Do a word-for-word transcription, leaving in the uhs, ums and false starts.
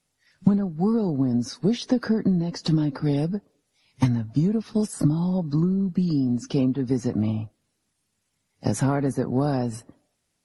when a whirlwind swished the curtain next to my crib, and the beautiful small blue beings came to visit me. As hard as it was,